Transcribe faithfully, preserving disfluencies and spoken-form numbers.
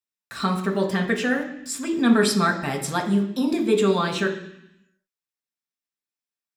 Comfortable temperature? Sleep Number smart beds let you individualize your